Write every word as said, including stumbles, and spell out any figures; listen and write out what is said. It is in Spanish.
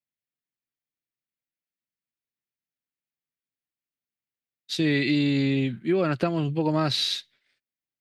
Sí, y, y bueno, estamos un poco más.